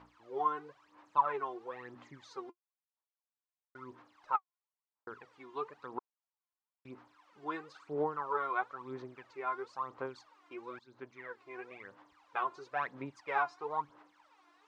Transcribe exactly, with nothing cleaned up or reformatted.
one final win to select Tiger. If you look at the he wins four in a row after losing to Thiago Santos. He loses to Jared Cannonier. Bounces back, beats Gastelum.